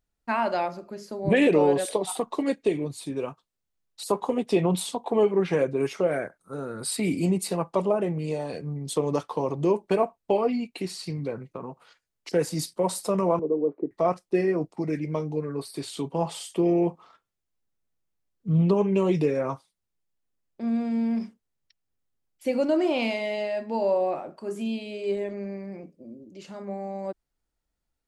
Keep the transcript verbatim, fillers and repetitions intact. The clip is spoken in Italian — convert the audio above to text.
Cada su questo punto, in Vero, sto, realtà. sto come te, considera. Sto come te, non so come procedere, cioè, eh, sì, iniziano a parlare, mi è- mh, sono d'accordo, però poi che si inventano? Cioè, si spostano, vanno da qualche parte oppure rimangono nello stesso posto? Non ne ho idea. Mm, secondo me, boh, così, mm, diciamo.